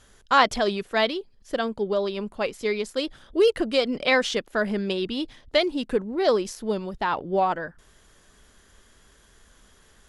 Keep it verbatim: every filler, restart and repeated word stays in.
I tell you, Freddie, said Uncle William quite seriously, we could get an airship for him maybe. Then he could really swim without water.